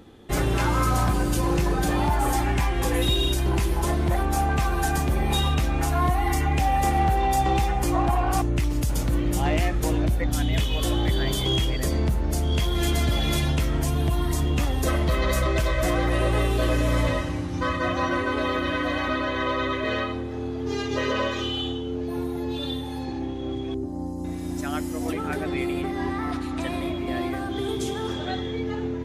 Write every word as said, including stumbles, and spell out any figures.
चाट पकौड़ी खाकर रेडी है।